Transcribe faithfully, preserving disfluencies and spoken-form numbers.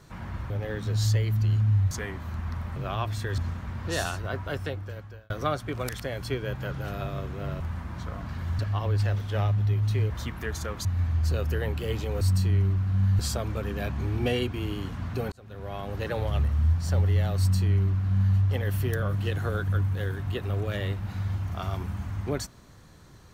And there's a safety. Safe. The officers. Yeah, I, I think that uh, as long as people understand too that that uh, the, so. to always have a job to do too. Keep themselves. So if they're engaging with to somebody that may be doing something wrong, they don't want somebody else to interfere or get hurt or, or get in the way. Um, once